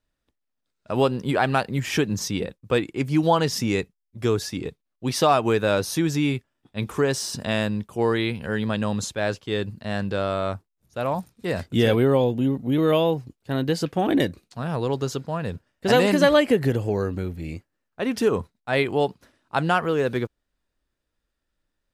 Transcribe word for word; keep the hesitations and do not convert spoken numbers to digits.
I wouldn't. You, I'm not. You shouldn't see it. But if you want to see it, go see it. We saw it with uh, Susie and Chris and Corey, or you might know him as Spaz Kid. And uh, is that all? Yeah. Yeah, it. we were all we were, we were all kind of disappointed. Yeah, a little disappointed. Because I because I like a good horror movie. I do too. I well, I'm not really that big of